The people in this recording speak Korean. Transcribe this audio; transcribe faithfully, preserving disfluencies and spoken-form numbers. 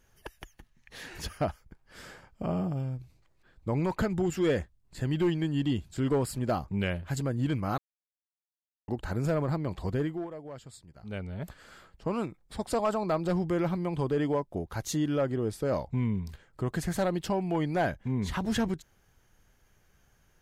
자, 아, 넉넉한 보수에 재미도 있는 일이 즐거웠습니다. 네. 하지만 일은 많아. 결국 다른 사람을 한 명 더 데리고 오라고 하셨습니다. 네네. 저는 석사과정 남자 후배를 한 명 더 데리고 왔고 같이 일을 하기로 했어요. 음. 그렇게 세 사람이 처음 모인 날 음. 샤브샤브